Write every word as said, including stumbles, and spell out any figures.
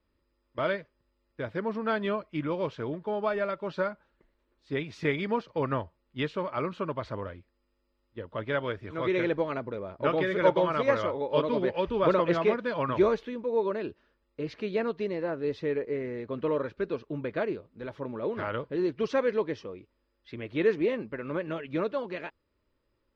¿Vale? Te hacemos un año y luego, según cómo vaya la cosa, si seguimos o no. Y eso, Alonso no pasa por ahí. Ya, cualquiera puede decir... No quiere que le pongan a prueba. No quiere que le pongan a prueba. O, o, o, tú, o tú vas bueno, a muerte o no. Yo estoy un poco con él. Es que ya no tiene edad de ser, eh, con todos los respetos, un becario de la Fórmula uno. Claro. Es decir, tú sabes lo que soy. Si me quieres, bien, pero no me, no, yo no tengo que...